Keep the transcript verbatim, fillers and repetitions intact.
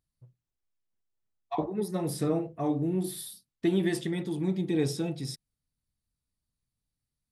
Alguns não são, alguns têm investimentos muito interessantes